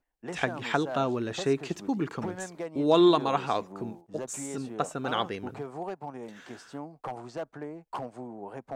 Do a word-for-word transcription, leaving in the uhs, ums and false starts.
حق حلقة ولا شيء كتبوا بالكومنتس، والله ما راح أعطيكم، أقسم قسما عظيما.